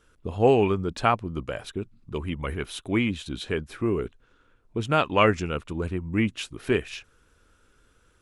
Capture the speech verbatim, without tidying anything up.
The hole in the top of the basket, though he might have squeezed his head through it, was not large enough to let him reach the fish.